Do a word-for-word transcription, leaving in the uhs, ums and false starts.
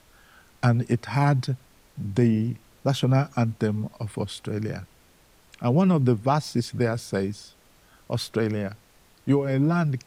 and it had the national anthem of Australia. And one of the verses there says, Australia, you are a land